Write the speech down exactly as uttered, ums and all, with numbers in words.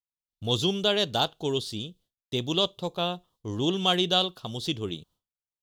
মজুমদাৰে দাঁত কৰচি টেবুলত থকা ৰুলমাৰিডাল খামুচি ধৰি